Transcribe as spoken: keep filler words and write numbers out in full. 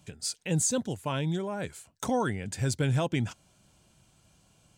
and simplifying your life. Corient has been helping